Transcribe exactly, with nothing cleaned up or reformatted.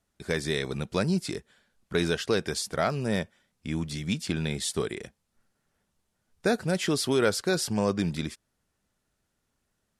хозяева на планете, произошла эта странная и удивительная история. Так начал свой рассказ с молодым дельфином.